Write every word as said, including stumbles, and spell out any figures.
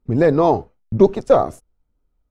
ìpínlẹ̀ náà. Dókítà